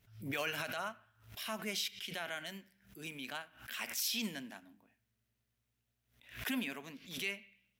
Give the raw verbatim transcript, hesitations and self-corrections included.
멸하다, 파괴시키다라는 의미가 같이 있는다는 거예요. 그럼 여러분, 이게